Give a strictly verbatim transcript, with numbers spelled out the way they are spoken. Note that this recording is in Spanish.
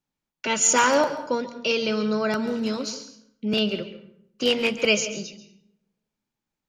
Casado con Eleonora Muñoz Negro, tiene tres hijos.